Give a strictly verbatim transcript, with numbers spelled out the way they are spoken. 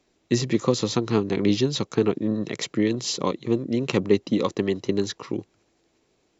Is it because of some kind of negligence or kind of inexperience or even incapability of the maintenance crew?